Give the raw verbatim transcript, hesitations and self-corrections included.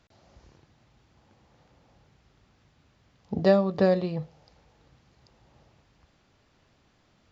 да удали